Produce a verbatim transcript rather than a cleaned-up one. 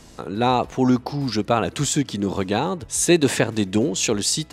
là pour le coup je parle à tous ceux qui nous regardent, c'est de faire des dons sur le site